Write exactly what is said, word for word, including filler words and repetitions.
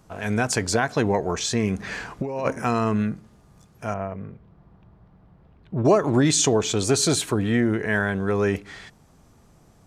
And that's exactly what we're seeing. Well, um, um, what resources, this is for you, Aaron, really,